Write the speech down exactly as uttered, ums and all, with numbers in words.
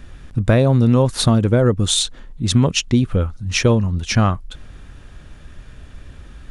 The bay on the north side of Erebus is much deeper than shown on the chart.